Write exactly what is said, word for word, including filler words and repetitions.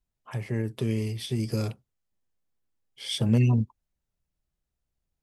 还是对是一个什么样的？